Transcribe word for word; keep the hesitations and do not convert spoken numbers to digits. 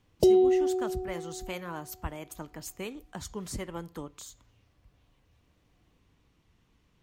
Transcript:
Dibuixos que els presos feien a les parets del castell es conserven tots.